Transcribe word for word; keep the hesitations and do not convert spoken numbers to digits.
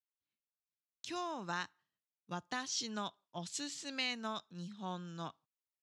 今日は私のおすすめの日本の